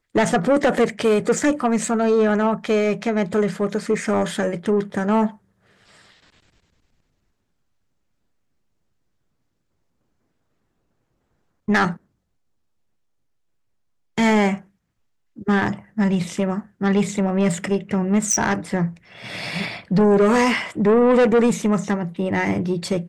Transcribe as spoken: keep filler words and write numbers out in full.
L'ha saputa perché tu sai come sono io, no? Che, che metto le foto sui social e tutto, no? No, eh, male, malissimo, malissimo. Mi ha scritto un messaggio duro, eh, duro, durissimo stamattina, eh. Dice